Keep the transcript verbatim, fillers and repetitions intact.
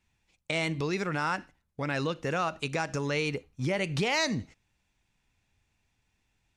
And believe it or not, when I looked it up, it got delayed yet again.